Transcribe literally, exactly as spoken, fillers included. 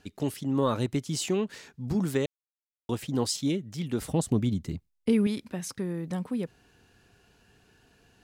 Les confinements à répétition bouleversent le financier d'Île-de-France Mobilité. Et oui, parce que d'un coup, il y a